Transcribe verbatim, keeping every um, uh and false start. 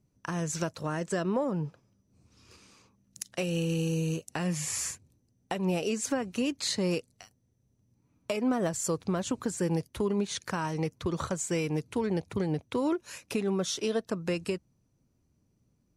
אז ואת רואה את זה המון. אז אני אעיז ואגיד שאין מה לעשות, משהו כזה נטול משקל, נטול חזה, נטול, נטול, נטול, כאילו משאיר את הבגד